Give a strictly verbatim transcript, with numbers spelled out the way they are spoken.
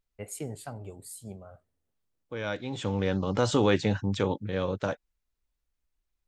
线上游戏吗？会啊，英雄联盟，但是我已经很久没有打